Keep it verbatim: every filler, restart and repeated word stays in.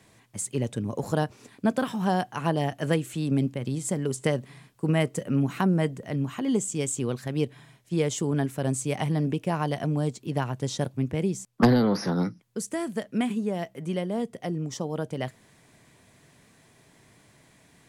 أسئلة وأخرى نطرحها على ضيفي من باريس الأستاذ كومات محمد المحلل السياسي والخبير في الشؤون الفرنسية. أهلا بك على أمواج إذاعة الشرق من باريس. أهلا وسهلا. أستاذ، ما هي دلالات المشاورات الأخيرة